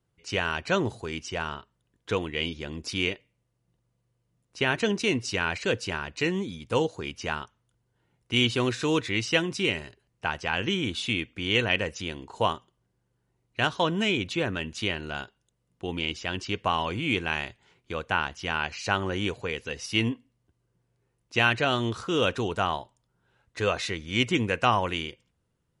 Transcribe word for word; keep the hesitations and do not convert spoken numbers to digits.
贾政回家，众人迎接。贾政见贾赦、贾珍已都回家，弟兄叔侄相见，大家立叙别来的景况。然后内眷们见了，不免想起宝玉来，又大家伤了一会子心。贾政喝住道：“这是一定的道理。